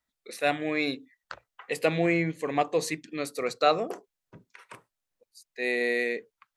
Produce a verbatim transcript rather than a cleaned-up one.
está muy, está muy en formato zip nuestro estado. Este,